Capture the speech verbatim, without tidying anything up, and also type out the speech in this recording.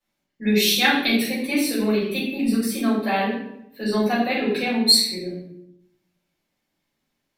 Le chien est traité selon les techniques occidentales, faisant appel au clair-obscur.